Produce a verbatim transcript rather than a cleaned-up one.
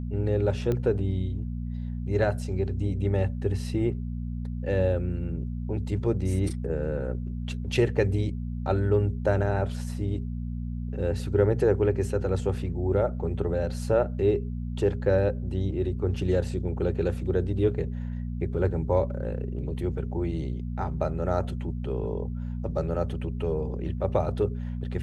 nella scelta di, di Ratzinger di, di mettersi ehm, un tipo di eh, c- cerca di allontanarsi eh, sicuramente da quella che è stata la sua figura controversa e cerca di riconciliarsi con quella che è la figura di Dio, che, che è quella che è un po' eh, il motivo per cui ha abbandonato tutto, ha abbandonato tutto il papato, perché